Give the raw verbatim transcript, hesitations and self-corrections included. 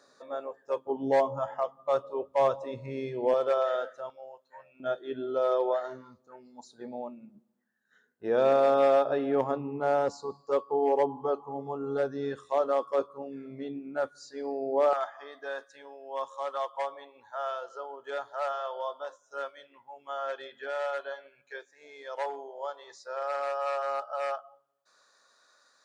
آمنوا اتقوا الله حق تقاته ولا تموتن إلا وأنتم مسلمون. يا أيها الناس اتقوا ربكم الذي خلقكم من نفس واحدة وخلق منها زوجها وبث منهما رجالا كثيرا ونساء